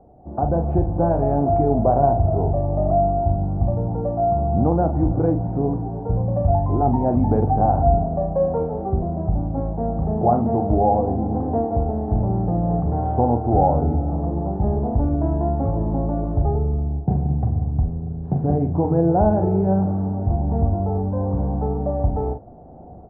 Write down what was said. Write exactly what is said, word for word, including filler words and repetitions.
ad accettare anche un baratto. Non ha più prezzo la mia libertà. Quanto vuoi, sono tuoi. Sei come l'aria